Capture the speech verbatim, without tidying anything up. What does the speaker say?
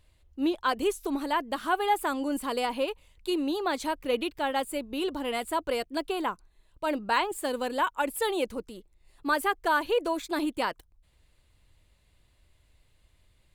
मी आधीच तुम्हाला दहा वेळा सांगून झाले आहे की मी माझ्या क्रेडिट कार्डाचे बिल भरण्याचा प्रयत्न केला, पण बँक सर्व्हरला अडचण येत होती. माझा काही दोष नाही त्यात!